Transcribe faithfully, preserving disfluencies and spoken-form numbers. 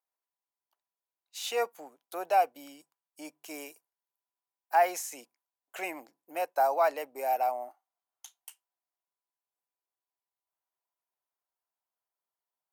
Ṣéèpù tó dàbí ike áìsì cream mẹ́ta wà lẹ́gbẹ̀ẹ́ ara wọn.